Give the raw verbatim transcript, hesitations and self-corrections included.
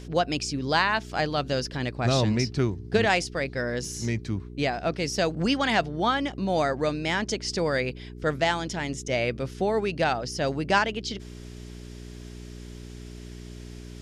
What makes you laugh? I love those kind of questions. No, me too. Good me, icebreakers. Me too. Yeah, okay, so we want to have one more romantic story for Valentine's Day before we go. So we got to get you to...